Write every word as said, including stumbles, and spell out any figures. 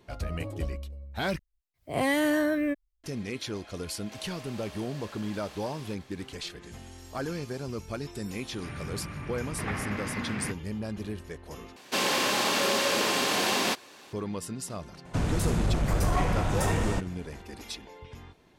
Emeklilik. Her... Um... Natural Colors'ın iki adımda yoğun bakımıyla doğal renkleri keşfedin. Aloe Veralı Palette Natural Colors, boyama sırasında saçınızı nemlendirir ve korur. Korunmasını sağlar. Göz alıcı parlaklıkta doğal görünümlü renkler için.